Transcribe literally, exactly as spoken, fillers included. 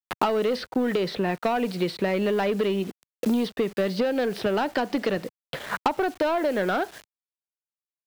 அவர் school டேஸ்ல college டேஸ்ல இல்ல லைப்ரரி நியூஸ் பேப்பர் ஜேர்னல்ஸ்ல எல்லாம் கத்துக்கிறது. அப்புறம் தேர்ட் என்னன்னா